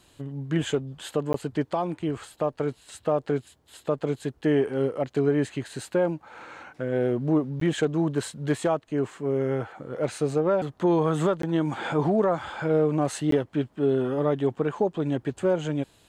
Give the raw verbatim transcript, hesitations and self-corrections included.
Більше ста двадцяти танків, ста тридцяти артилерійських систем, більше двох десятків ер ес зе ве. По зведенням ГУРа у нас є радіоперехоплення, підтвердження.